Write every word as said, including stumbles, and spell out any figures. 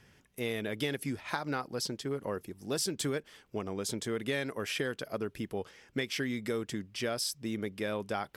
And again, if you have not listened to it, or if you've listened to it, want to listen to it again, or share it to other people, make sure you go to just the miguel dot